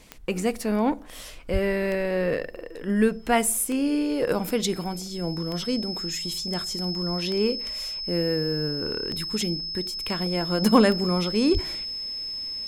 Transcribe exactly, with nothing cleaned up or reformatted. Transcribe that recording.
Exactement. Euh, le passé, en fait, j'ai grandi en boulangerie, donc je suis fille d'artisan boulanger. Euh, du coup, j'ai une petite carrière dans la boulangerie.